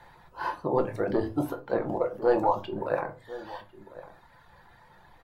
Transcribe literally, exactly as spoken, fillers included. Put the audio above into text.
whatever it is that they want, they want to wear.